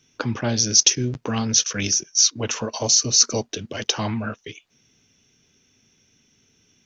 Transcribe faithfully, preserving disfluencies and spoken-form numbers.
comprises two bronze friezes, which were also sculpted by Tom Murphy.